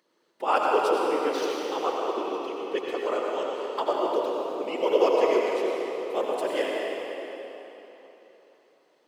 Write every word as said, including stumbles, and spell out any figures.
পাঁচ বছর আমার পদোন্নতি উপেক্ষা করার পর আমার মতো খুনি মনোভাব থেকে উঠেছে। কর্মচারী